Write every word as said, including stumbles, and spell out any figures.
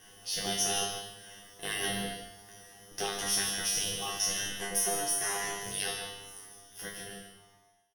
She wakes up, and Doctor Saperstein walks in and throws that, you know, freaking